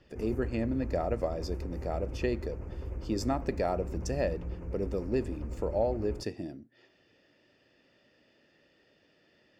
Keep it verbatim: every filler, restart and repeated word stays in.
Abraham and the God of Isaac and the God of Jacob. He is not the God of the dead, but of the living, for all live to him.